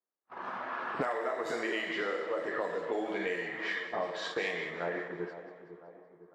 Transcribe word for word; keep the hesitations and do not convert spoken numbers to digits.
Now, that was in the age, uh, what they call the golden age of Spain, right?